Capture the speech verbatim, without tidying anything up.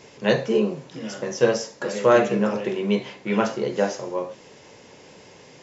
nothing expenses. That's why we know how to limit. We must be adjust our